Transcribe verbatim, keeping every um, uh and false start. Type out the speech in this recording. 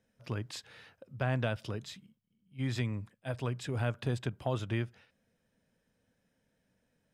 Athletes, banned athletes, using athletes who have tested positive